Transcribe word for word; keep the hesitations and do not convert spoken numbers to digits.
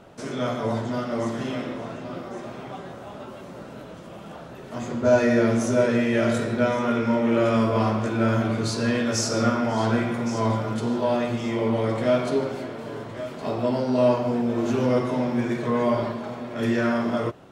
بسم الله الرحمن الرحيم. أحبائي أعزائي أخدام المولى أبا عبد الله الحسين، السلام عليكم ورحمة الله وبركاته. عظم الله وجوهكم بذكرى أيام